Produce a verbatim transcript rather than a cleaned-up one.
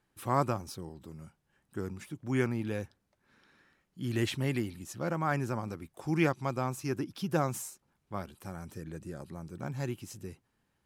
fa dansı olduğunu görmüştük. Bu yanıyla iyileşmeyle ilgisi var ama aynı zamanda bir kur yapma dansı ya da iki dans var, tarantella diye adlandırılan. Her ikisi de